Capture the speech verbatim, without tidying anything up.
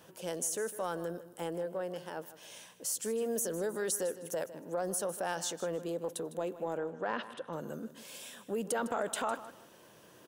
can surf on them, and they're going to have streams and rivers that, that run so fast you're going to be able to whitewater raft on them. We dump our toxic